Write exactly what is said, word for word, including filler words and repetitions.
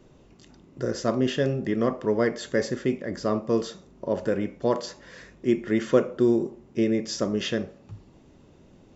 The submission did not provide specific examples of the reports it referred to in its submission.